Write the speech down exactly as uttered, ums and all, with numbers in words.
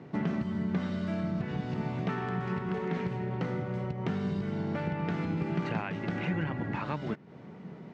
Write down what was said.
자, 이제 택을 한번 박아보겠습니다.